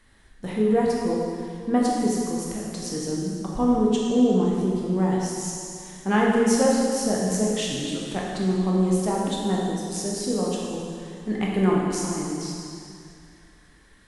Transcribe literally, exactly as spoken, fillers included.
The heretical, metaphysical scepticism upon which all my thinking rests, and I have inserted certain sections reflecting upon the established methods of sociological and economic science.